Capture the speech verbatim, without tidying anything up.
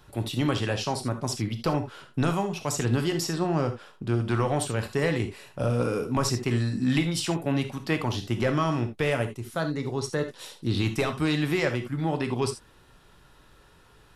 continue. Moi, j'ai la chance, maintenant, ça fait huit ans, neuf ans, je crois, c'est la neuvième saison euh, de, de Laurent sur R T L. Et euh, moi, c'était l'émission qu'on écoutait quand j'étais gamin. Mon père était fan des grosses têtes et j'ai été un peu élevé avec l'humour des grosses têtes.